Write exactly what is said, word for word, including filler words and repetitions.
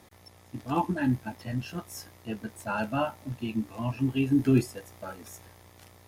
Sie brauchen einen Patentschutz, der bezahlbar und gegen Branchenriesen durchsetzbar ist.